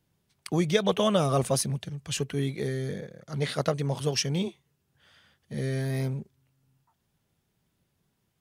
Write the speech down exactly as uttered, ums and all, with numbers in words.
הוא הגיע באותו עונה, רלף אסימוטל. פשוט הוא, אני חתמתי מחזור שני.